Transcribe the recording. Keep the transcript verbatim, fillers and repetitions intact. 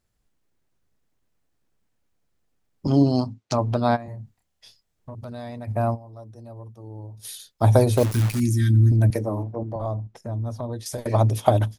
مم. ربنا يعين. ربنا يعينك يا عم، والله الدنيا برضو محتاجة شوية تركيز يعني منا كده ومن بعض، يعني الناس ما بقتش سايبة حد في حاله.